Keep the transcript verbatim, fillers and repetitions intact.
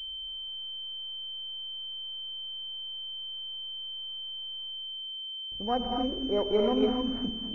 De modo que eu, eu não me